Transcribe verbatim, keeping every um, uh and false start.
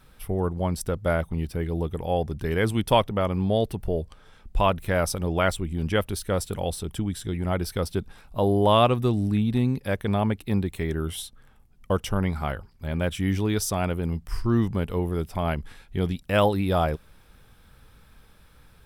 forward, one step back when you take a look at all the data. As we talked about in multiple podcasts, I know last week you and Jeff discussed it, also two weeks ago you and I discussed it, a lot of the leading economic indicators are turning higher, and that's usually a sign of an improvement over the time. You know, the L E I,